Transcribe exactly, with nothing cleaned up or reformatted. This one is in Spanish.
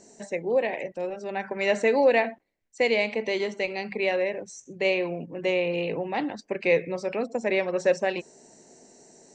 segura. Entonces, una comida segura sería en que te- ellos tengan criaderos de, hu- de humanos, porque nosotros pasaríamos a ser su alimento.